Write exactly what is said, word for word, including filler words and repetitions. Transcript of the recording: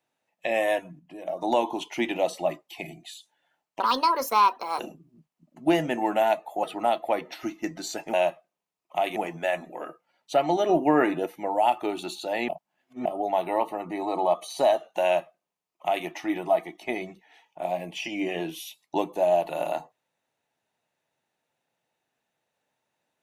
and you know, the locals treated us like kings. But I noticed that uh, women were not quite, were not quite treated the same way men were. So I'm a little worried if Morocco is the same. Uh, will my girlfriend be a little upset that I get treated like a king, uh, and she is looked at uh,